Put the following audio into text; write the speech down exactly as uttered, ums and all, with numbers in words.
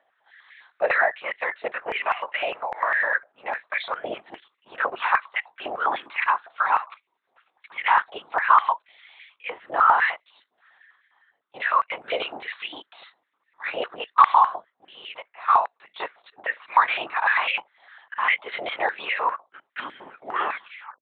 whether our kids are typically developing or, you know, special needs, we, you know, we have to be willing to ask for help. And asking for help is not, you know, admitting defeat, right? We all need help. Just this morning, I uh, did an interview with